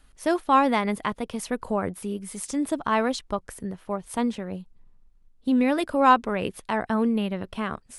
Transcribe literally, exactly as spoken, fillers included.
So far then as Ethicus records the existence of Irish books in the fourth century, he merely corroborates our own native accounts.